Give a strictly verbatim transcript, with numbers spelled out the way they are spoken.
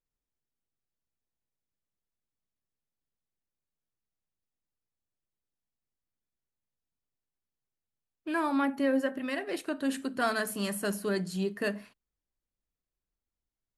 Não, Matheus, é a primeira vez que eu tô escutando assim essa sua dica.